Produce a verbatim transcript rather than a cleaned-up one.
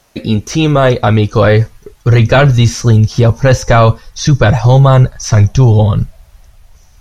Intimaj amikoj rigardis lin kiel preskaŭ superhoman sanktulon.